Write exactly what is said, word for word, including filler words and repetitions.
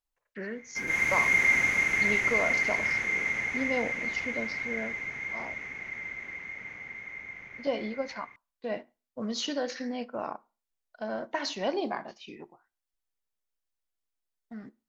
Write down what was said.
十几磅一个小时，因为我们去的是呃，对，一个场，对，我们去的是那个呃大学里边儿的体育馆，嗯。